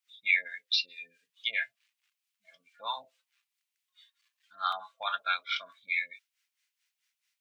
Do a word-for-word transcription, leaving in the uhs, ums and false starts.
here to here. There we go. Um, what about from here